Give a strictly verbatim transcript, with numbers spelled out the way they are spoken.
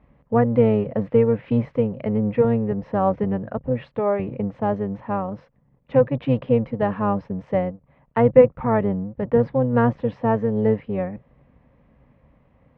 One day, as they were feasting and enjoying themselves in an upper story in Sazen's house, Chokichi came to the house and said, "I beg pardon, but does one Master Sazen live here?"